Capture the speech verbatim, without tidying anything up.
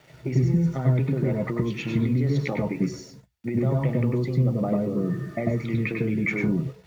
Business articles approach religious topics without endorsing the Bible as literally true.